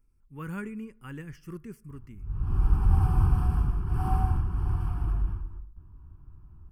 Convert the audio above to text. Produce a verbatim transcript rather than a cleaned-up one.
वऱ्हाडीनी आल्या श्रुतिस्मृती.